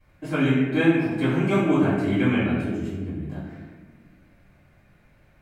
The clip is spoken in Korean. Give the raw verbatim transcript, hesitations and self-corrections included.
설립된 국제환경보호단체 이름을 맞춰주시면 됩니다.